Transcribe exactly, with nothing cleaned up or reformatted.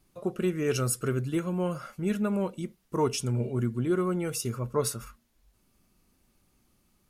Марокко привержен справедливому, мирному и прочному урегулированию всех вопросов.